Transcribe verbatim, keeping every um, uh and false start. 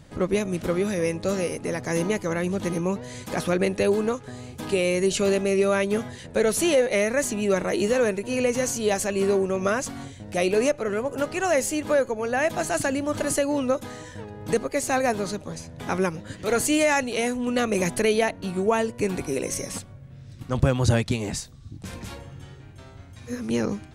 Propias, mis propios eventos de, de la academia, que ahora mismo tenemos casualmente uno, que es de show de medio año. Pero sí, he, he recibido a raíz de lo de Enrique Iglesias, sí ha salido uno más, que ahí lo dije, pero no, no quiero decir, porque como la vez pasada salimos tres segundos, después que salga, entonces pues hablamos. Pero sí es, es una mega estrella igual que Enrique Iglesias. No podemos saber quién es. Me da miedo.